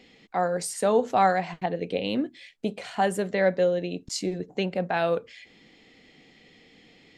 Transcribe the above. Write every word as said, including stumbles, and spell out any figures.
are so far ahead of the game because of their ability to think about